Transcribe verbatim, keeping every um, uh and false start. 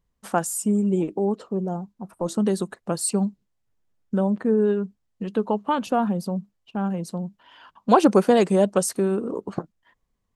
facile et autres là, en fonction des occupations. Donc, euh, je te comprends, tu as raison. Tu as raison. Moi, je préfère les grillades parce que